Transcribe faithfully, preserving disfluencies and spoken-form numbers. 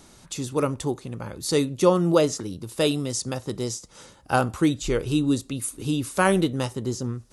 which is what I'm talking about. So John Wesley, the famous Methodist um, preacher, he was bef- he founded Methodism